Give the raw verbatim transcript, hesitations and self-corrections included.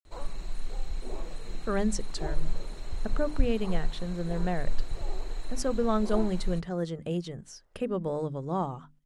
Forensic term, appropriating actions and their merit, and so belongs only to intelligent agents capable of a law.